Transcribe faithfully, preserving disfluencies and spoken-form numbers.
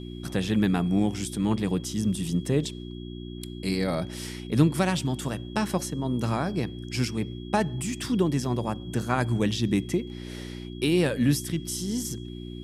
partageaient le même amour justement de l'érotisme, du vintage. Et, euh, et donc voilà, je m'entourais pas forcément de drague, je jouais pas du tout dans des endroits de drague ou L G B T, et euh, le striptease,